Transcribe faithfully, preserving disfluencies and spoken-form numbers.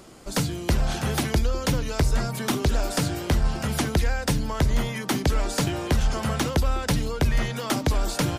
If you know, know yourself, you go last you. If you get money, you be bros you. I'm a nobody, only no apostle.